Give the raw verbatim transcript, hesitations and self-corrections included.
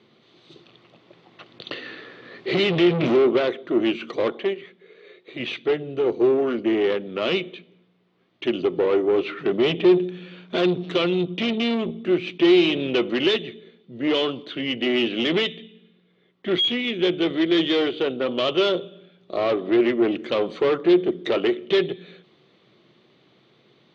He didn't go back to his cottage. He spent the whole day and night till the boy was cremated and continued to stay in the village beyond three days limit to see that the villagers and the mother are very well comforted, collected,